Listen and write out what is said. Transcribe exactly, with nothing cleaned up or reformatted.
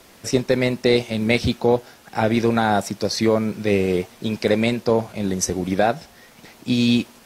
Recientemente en México ha habido una situación de incremento en la inseguridad y